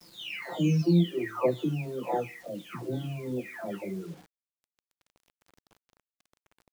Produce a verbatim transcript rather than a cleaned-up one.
Susie is setting me up at Greenview Avenue.